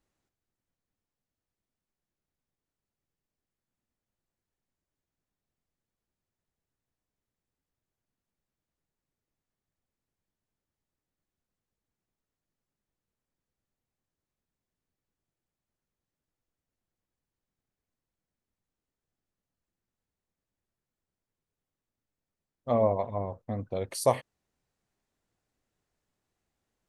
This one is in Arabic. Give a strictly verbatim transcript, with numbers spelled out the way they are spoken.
اه اه فهمت عليك، صح.